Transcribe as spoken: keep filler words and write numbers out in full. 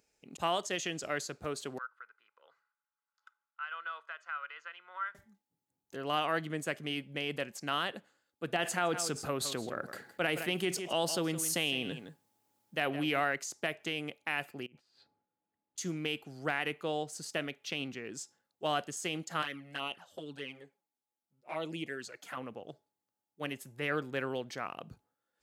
Politicians are supposed to work for the people. I don't know if that's how it is anymore. There are a lot of arguments that can be made that it's not, but that's, that's how, it's, how it's supposed, supposed to work. work. But, but I, think I think it's, it's also insane, insane that, that we are expecting athletes to make radical systemic changes while at the same time not holding our leaders accountable when it's their literal job.